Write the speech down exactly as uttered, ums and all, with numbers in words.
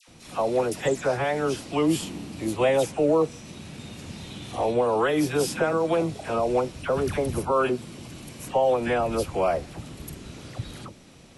I want to take the hangers loose, these last four. I want to raise this center one, and I want everything diverted, falling down this way.